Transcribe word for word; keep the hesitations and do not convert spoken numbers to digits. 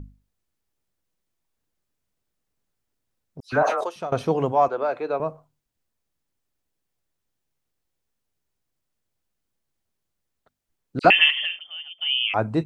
بس بقى نخش على شغل بعض بقى كده بقى. لا، عديت